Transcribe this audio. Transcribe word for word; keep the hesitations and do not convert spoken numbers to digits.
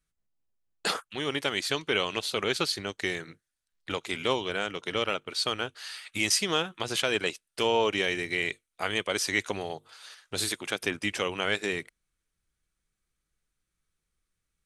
Muy bonita misión, pero no solo eso, sino que lo que logra, lo que logra la persona. Y encima, más allá de la historia y de que a mí me parece que es como, no sé si escuchaste el dicho alguna vez de